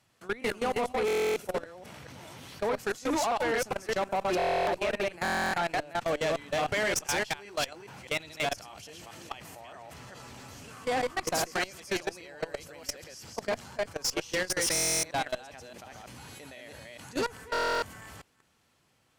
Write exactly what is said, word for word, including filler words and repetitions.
Three to almost wait for you. Going for two up airs and then jump up on the Ganon and now, yeah, dude, up air is actually like Ganon's best option by far. Yeah, it makes sense. It's the only area where frame six. Okay, because he shares the same data as in the air, right?